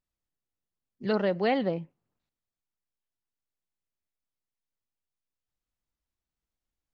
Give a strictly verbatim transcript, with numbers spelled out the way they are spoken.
Lo revuelve.